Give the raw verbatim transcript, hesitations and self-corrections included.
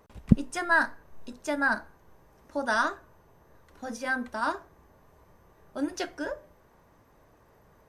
있잖아 있잖아 보다 보지 않다 어느 쪽그?